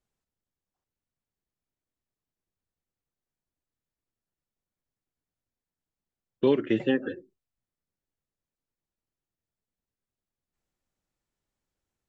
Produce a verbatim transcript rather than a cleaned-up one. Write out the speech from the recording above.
Doğru, kesinlikle.